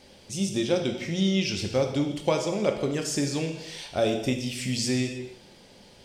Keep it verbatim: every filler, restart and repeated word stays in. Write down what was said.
existe déjà depuis, je ne sais pas, deux ou trois ans. La première saison a été diffusée